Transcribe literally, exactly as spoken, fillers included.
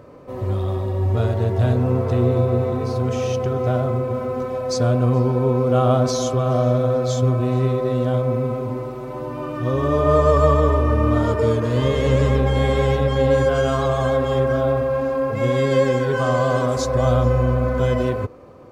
Verdanti sushtutam sanuraswa suviryam Om Agne Mivarayeva Devastvam Parib